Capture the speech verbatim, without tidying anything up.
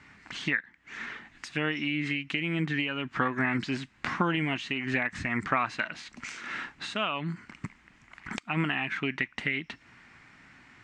here. It's very easy. Getting into the other programs is pretty much the exact same process. So I'm going to actually dictate